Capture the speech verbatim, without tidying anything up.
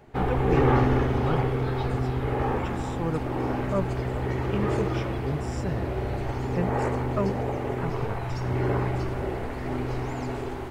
Just sort of, of infiltrate and sand, and, oh, how could I tell you?